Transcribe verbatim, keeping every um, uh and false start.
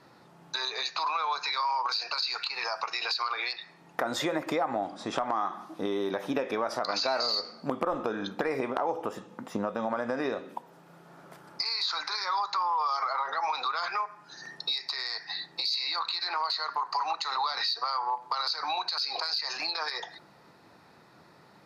El, el tour nuevo este que vamos a presentar, si Dios quiere, a partir de la semana que viene. Canciones que amo, se llama eh, la gira que vas a arrancar muy pronto, el tres de agosto, si, si no tengo mal entendido. Eso, el tres de agosto arrancamos en Durazno y este y si Dios quiere nos va a llevar por, por muchos lugares, va, van a ser muchas instancias lindas de